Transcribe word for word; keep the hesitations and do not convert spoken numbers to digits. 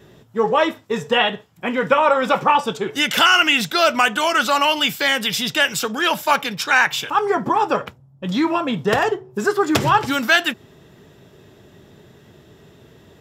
Your wife is dead, and your daughter is a prostitute. The economy's good. My daughter's on OnlyFans, and she's getting some real fucking traction. I'm your brother, and you want me dead? Is this what you want? You invented...